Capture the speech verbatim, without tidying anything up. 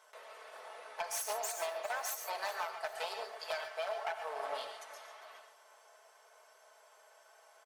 Els seus membres tenen el capell i el peu arrodonit.